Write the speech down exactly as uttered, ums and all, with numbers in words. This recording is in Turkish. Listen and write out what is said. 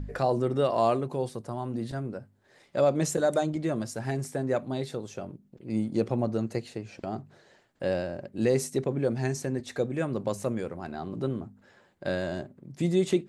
Kaldırdığı ağırlık olsa tamam diyeceğim de. Ya bak mesela ben gidiyorum mesela handstand yapmaya çalışıyorum. Yapamadığım tek şey şu an. Ee, L sit yapabiliyorum. Handstand'e çıkabiliyorum da basamıyorum hani anladın mı? Ee, videoyu çek